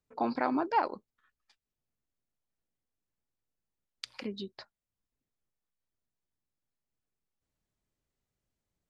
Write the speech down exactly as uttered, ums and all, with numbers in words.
comprar uma dela. Acredito.